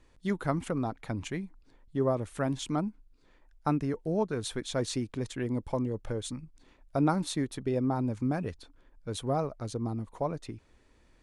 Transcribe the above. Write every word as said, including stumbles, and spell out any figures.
You come from that country, you are a Frenchman, and the orders which I see glittering upon your person announce you to be a man of merit, as well as a man of quality.